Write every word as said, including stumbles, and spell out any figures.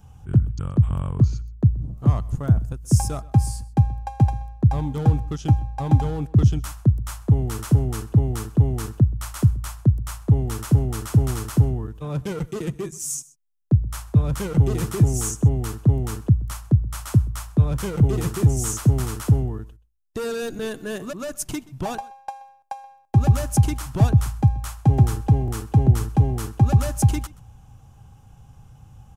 in the house. Oh crap, that sucks. I'm going pushing, I'm going pushing. Forward, forward, forward, forward. Forward, forward, forward, forward. Oh, there it is. Oh, there forward, it is. Forward, forward, forward. Oh, there forward, it is. Forward, forward, forward. Let's kick butt. Let's kick butt. Forward, forward, forward, forward. Let's kick.